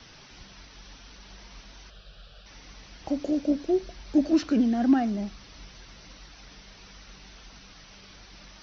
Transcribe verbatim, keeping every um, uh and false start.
Ку-ку-ку-ку, кукушка ненормальная.